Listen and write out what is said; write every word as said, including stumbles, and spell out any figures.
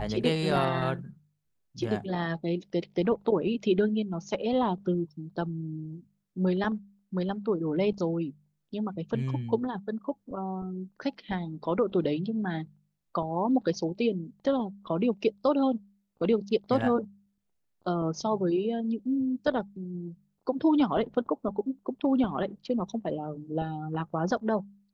Những chị cái định là uh, chị định dạ. là cái cái cái độ tuổi ý, thì đương nhiên nó sẽ là từ tầm mười lăm mười lăm tuổi đổ lên rồi, nhưng mà cái phân khúc Ừ. cũng là phân khúc ờ, khách hàng có độ tuổi đấy nhưng mà có một cái số tiền, tức là có điều kiện tốt hơn, có điều kiện tốt Dạ. hơn ờ, so với những, tức là ừ, cũng thu nhỏ đấy, phân khúc nó cũng cũng thu nhỏ đấy chứ nó không phải là là là quá rộng đâu.